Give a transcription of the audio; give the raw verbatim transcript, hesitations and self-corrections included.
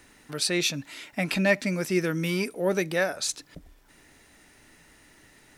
conversation and connecting with either me or the guest.